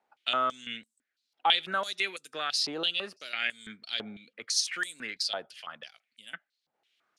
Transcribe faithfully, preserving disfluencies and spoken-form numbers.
Um, I have no idea what the glass ceiling is, but I'm I'm extremely excited to find out. You know.